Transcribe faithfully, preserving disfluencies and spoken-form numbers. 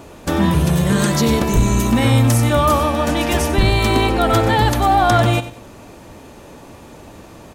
Miraggi e dimensioni che spingono te fuori.